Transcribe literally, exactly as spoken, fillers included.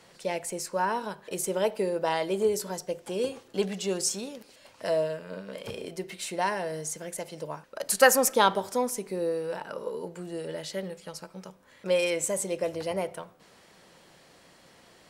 qui est accessoire. Et c'est vrai que bah, les délais sont respectés, les budgets aussi. Euh, et depuis que je suis là, euh, c'est vrai que ça file droit. De toute façon, ce qui est important, c'est que au bout de la chaîne, le client soit content. Mais ça, c'est l'école des Jeannettes. Hein.